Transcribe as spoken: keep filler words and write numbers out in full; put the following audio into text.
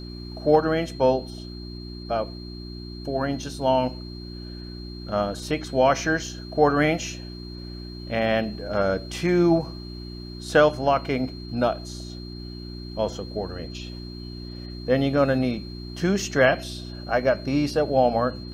quarter inch bolts, about four inches long, uh, six washers, quarter inch, and uh, two self-locking nuts, also quarter inch. Then you're going to need two straps. I got these at Walmart.